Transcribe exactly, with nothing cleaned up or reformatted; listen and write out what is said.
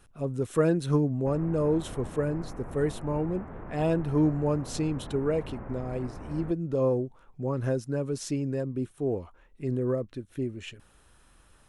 of the friends whom one knows for friends the first moment, and whom one seems to recognize even though one has never seen them before, interrupted Feversham.